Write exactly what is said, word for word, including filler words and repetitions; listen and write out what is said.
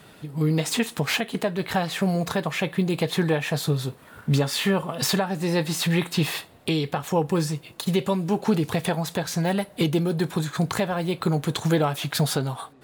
ou une astuce pour chaque étape de création montrée dans chacune des capsules de la chasse aux œufs. Bien sûr, cela reste des avis subjectifs, et parfois opposés, qui dépendent beaucoup des préférences personnelles et des modes de production très variés que l'on peut trouver dans la fiction sonore.